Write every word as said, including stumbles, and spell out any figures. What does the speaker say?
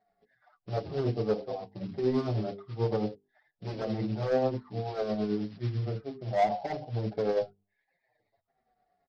On a toujours des choses à se raconter, on a toujours euh, des anecdotes ou euh, des nouvelles choses qu'on va apprendre. Donc, euh,